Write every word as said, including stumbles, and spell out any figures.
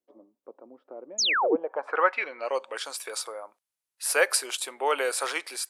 потому что армяне довольно консервативный народ в большинстве своем. Секс, и уж тем более сожительство